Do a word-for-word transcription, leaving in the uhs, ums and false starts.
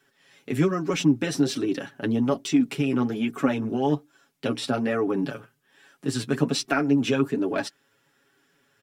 If you're a Russian business leader and you're not too keen on the Ukraine war, don't stand near a window. This has become a standing joke in the West.